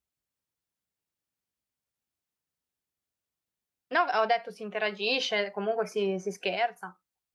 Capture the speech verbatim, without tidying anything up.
No, ho detto si interagisce, comunque si si scherza.